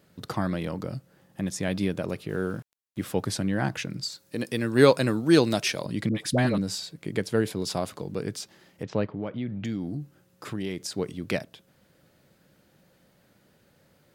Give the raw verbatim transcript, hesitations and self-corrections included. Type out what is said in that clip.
karma yoga. And it's the idea that like you're, you focus on your actions in, in a real, in a real nutshell. You can expand on this. It gets very philosophical, but it's, it's like what you do creates what you get.